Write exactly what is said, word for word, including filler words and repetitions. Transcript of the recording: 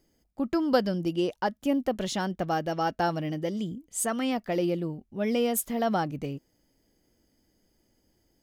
ಕುಟುಂಬದೊಂದಿಗೆ ಅತ್ಯಂತ ಪ್ರಶಾಂತವಾದ ವಾತಾವರಣದಲ್ಲಿ ಸಮಯ ಕಳೆಯಲು ಒಳ್ಳೆಯ ಸ್ಥಳವಾಗಿದೆ.